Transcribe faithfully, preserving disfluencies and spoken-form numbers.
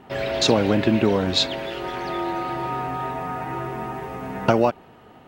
So I went indoors. I watched